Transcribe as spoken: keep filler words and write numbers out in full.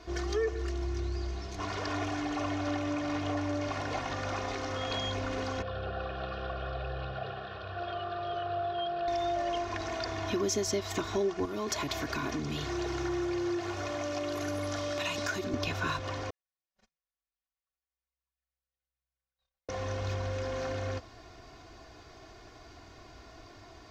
It was as if the whole world had forgotten me. But I couldn't give up.